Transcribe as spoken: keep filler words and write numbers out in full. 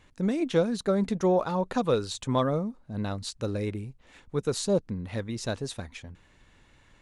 "The Major is going to draw our covers tomorrow," announced the lady, with a certain heavy satisfaction.